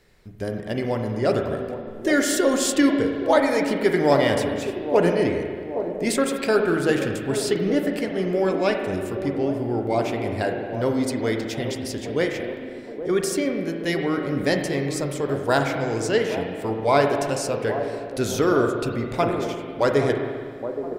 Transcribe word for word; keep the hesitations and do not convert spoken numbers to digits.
than anyone in the other group. They're so stupid. Why do they keep giving wrong answers? What an idiot. These sorts of characterizations were significantly more likely for people who were watching and had no easy way to change the situation. It would seem that they were inventing some sort of rationalization for why the test subject deserved to be punished, why they had